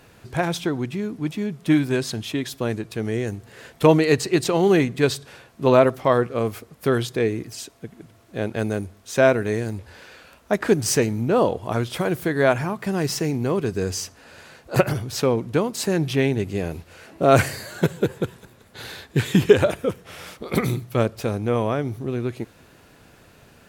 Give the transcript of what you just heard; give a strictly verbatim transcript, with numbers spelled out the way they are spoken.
Pastor, would you would you do this? And she explained it to me and told me it's it's only just the latter part of Thursday and, and then Saturday. And I couldn't say no. I was trying to figure out, how can I say no to this? So don't send Jane again. Uh, yeah. But uh, no, I'm really looking.